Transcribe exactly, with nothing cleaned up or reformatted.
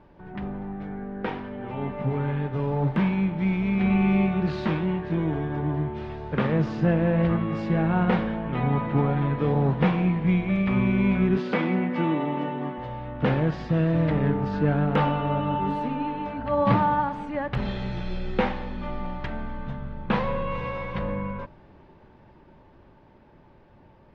No puedo vivir sin tu presencia, no puedo vivir sin tu presencia. Sigo hacia ti.